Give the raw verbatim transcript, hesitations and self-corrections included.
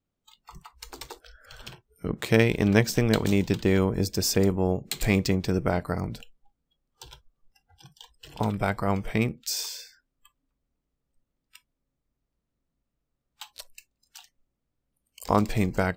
Okay, and next thing that we need to do is disable painting to the background. On background paint. On paint back